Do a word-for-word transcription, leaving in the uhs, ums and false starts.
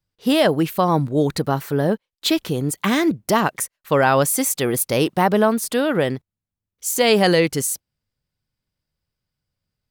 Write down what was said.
Here we farm water buffalo, chickens and ducks for our sister estate Babylon Sturen. Say hello to